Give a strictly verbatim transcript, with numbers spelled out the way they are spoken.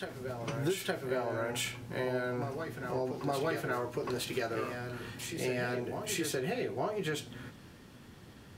type of avalanche. This type of avalanche, and, and my wife and I well, were putting my this wife together. and I were putting this together, and she said, and hey, she said, "Hey, why don't you just